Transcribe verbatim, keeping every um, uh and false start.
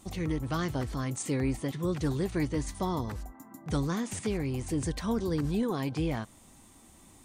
alternate Vivified series that will deliver this fall. The last series is a totally new idea.